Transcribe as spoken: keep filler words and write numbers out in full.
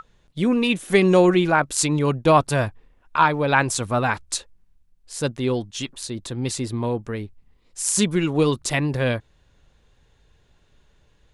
You need fear no relapse in your daughter. I will answer for that, said the old gypsy to Missus Mowbray. Sybil will tend her.